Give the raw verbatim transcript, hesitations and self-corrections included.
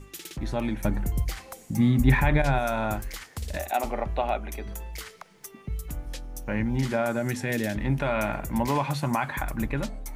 يصلي الفجر. دي دي حاجة انا جربتها قبل كده، فاهمني؟ ده ده مثال يعني. انت الموضوع ده حصل معاك قبل كده؟